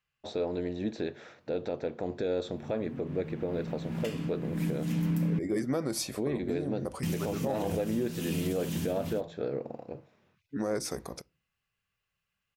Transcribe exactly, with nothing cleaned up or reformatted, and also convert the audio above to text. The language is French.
Ça, en deux mille dix-huit, c'est, t'as, t'as, t'as le Kanté à son prime et Pogba qui est pas loin d'être à son prime, quoi, donc... Euh... Les Griezmann aussi, faut oui, les Griezmann. Après, mais franchement, en vrai milieu, c'est des milieux récupérateurs, tu vois, genre... Ouais, c'est vrai, quand